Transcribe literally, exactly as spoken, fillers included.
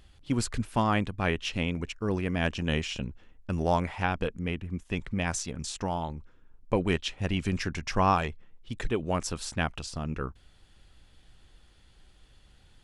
He was confined by a chain which early imagination and long habit made him think massy and strong, but which, had he ventured to try, he could at once have snapped asunder.